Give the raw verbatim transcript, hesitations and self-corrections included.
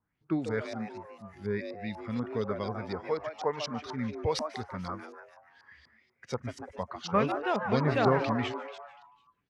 ואיך ויבחנו את כל הדבר הזה, ויכול להיות שכל מה שמתחיל עם פוסט לפניו, קצת מפוקפק עכשיו. בוא נבדוק אם מישהו...